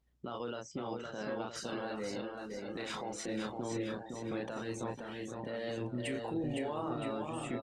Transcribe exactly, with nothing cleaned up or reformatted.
La relation entre Barcelone et les Français, non, mais t'as raison. Euh, du coup, moi, euh, je suis